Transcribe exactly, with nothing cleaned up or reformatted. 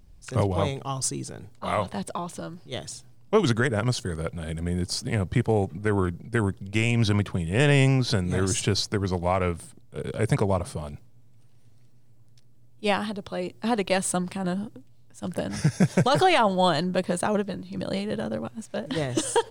since oh, wow. playing all season. Wow, oh, that's awesome. Yes. Well, it was a great atmosphere that night. I mean, it's, you know, people, there were there were games in between innings, and yes. there was just, there was a lot of, uh, I think, a lot of fun. Yeah, I had to play, I had to guess some kind of something. Luckily, I won because I would have been humiliated otherwise. But yes,